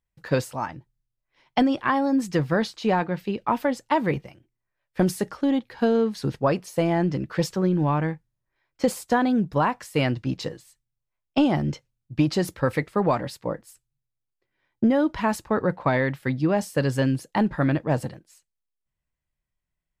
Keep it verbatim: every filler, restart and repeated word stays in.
coastline. And the island's diverse geography offers everything, from secluded coves with white sand and crystalline water to stunning black sand beaches, and beaches perfect for water sports. No passport required for U S citizens and permanent residents.